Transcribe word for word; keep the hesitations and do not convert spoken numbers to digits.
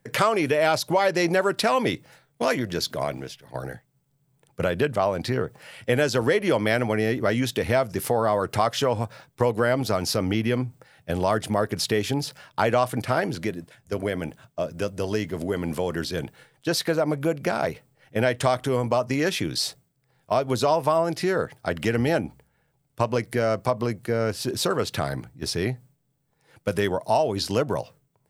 county to ask why. They never tell me. Well, you're just gone, Mister Horner. But I did volunteer. And as a radio man, when I used to have the four-hour talk show programs on some medium and large market stations, I'd oftentimes get the women, uh, the, the League of Women Voters in, just because I'm a good guy. And I'd talk to them about the issues. Uh, it was all volunteer. I'd get them in. Public uh, public uh, service time, you see. But they were always liberal.